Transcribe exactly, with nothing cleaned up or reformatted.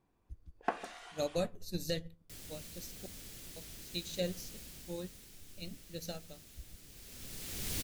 Robert Suzette was the spokesman of Seychelles Gold in Lusaka.